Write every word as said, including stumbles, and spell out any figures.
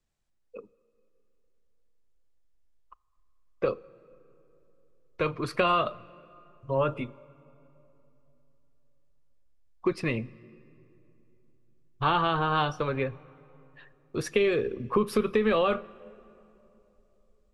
तो तब उसका बहुत ही, कुछ नहीं। हाँ हाँ हाँ हाँ, समझ गया। उसके खूबसूरती में और